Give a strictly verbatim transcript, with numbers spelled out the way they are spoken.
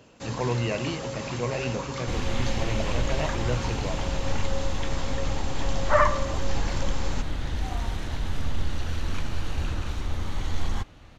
ekologiari eta kirolari lotutako turismoaren gorakada ulertzekoa.